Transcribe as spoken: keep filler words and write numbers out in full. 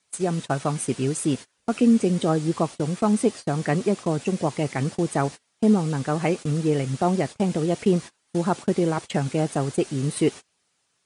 之音採訪時表示，北京正在以各種方式上緊一個中國嘅緊箍咒，希望能夠喺五二零當日聽到一篇符合佢哋立場嘅就職演說。